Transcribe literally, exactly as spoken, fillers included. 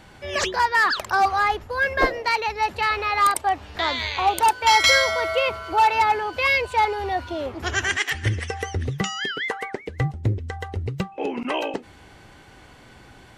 iPhone बंदाले दा चाना रापटकम ऐदा पैसे कुछ गोड़ियालू टेंशन उनकी